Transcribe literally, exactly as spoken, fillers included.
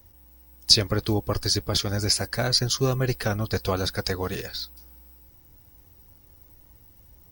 Siempre tuvo participaciones destacadas en sudamericanos de todas las categorías.